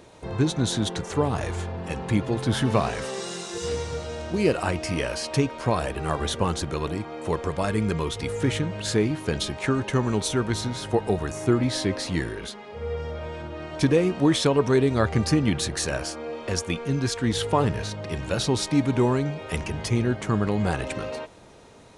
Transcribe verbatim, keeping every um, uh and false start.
businesses to thrive, and people to survive. We at I T S take pride in our responsibility for providing the most efficient, safe, and secure terminal services for over thirty-six years. Today, we're celebrating our continued success as the industry's finest in vessel stevedoring and container terminal management.